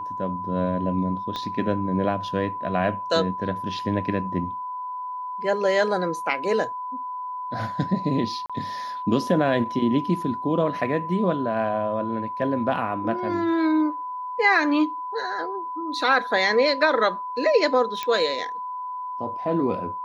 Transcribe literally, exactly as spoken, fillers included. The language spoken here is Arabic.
طب آه، لما نخش كده ن- نلعب شوية ألعاب ت- طب ترفرش لنا كده الدنيا. يلا يلا انا مستعجلة. ماشي. بص أنا أنت ليكي في الكورة والحاجات دي ولا ولا نتكلم بقى عامة؟ مم، يعني آه، مش عارفة يعني جرب ليا برضو شوية يعني. طب حلو قوي.